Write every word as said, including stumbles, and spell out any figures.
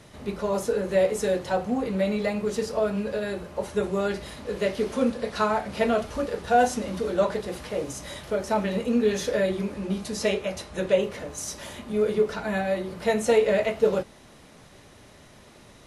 Because uh, there is a taboo in many languages on, uh, of the world that you couldn't, a car, cannot put a person into a locative case. For example, in English uh, you need to say at the baker's. You, you, uh, you can say uh, at the